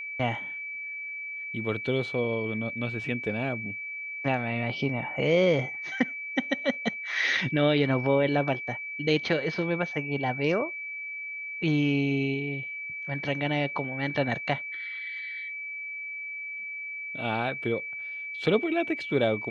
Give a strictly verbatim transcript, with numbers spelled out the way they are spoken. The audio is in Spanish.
Ya, Y por trozo no, no se siente nada, pu. ya me imagino. Eh. No, yo no puedo ver la palta. De hecho, eso me pasa que la veo y me entran ganas de como me entran arcas. Ah, pero solo por la textura,